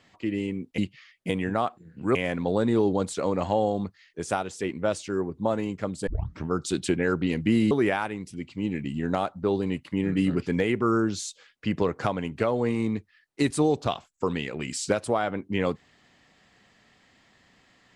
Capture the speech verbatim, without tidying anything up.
marketing, and you're not really, and millennial wants to own a home. This out-of-state investor with money comes in, converts it to an Airbnb, really adding to the community. You're not building a community mm-hmm. with the neighbors. People are coming and going. It's a little tough for me, at least. That's why I haven't, you know,